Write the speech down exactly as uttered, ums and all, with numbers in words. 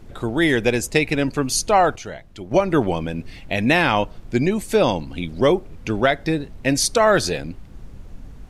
career that has taken him from Star Trek to Wonder Woman, and now the new film he wrote, directed, and stars in,